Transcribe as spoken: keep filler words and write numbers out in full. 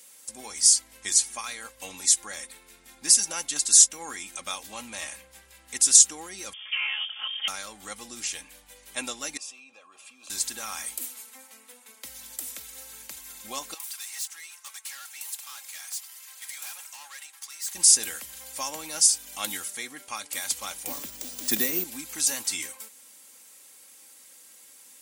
voice, his fire only spread. This is not just a story about one man. It's a story of style revolution and the legacy that refuses to die. Welcome to the History of the Caribbean's podcast. If you haven't already, please consider following us on your favorite podcast platform. Today, we present to you